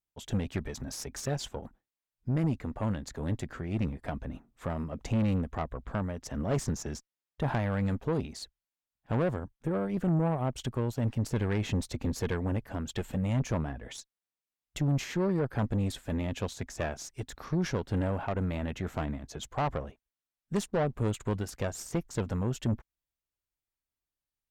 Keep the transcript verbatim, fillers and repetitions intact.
To make your business successful. Many components go into creating a company, from obtaining the proper permits and licenses to hiring employees. However, there are even more obstacles and considerations to consider when it comes to financial matters. To ensure your company's financial success, it's crucial to know how to manage your finances properly. This blog post will discuss six of the most important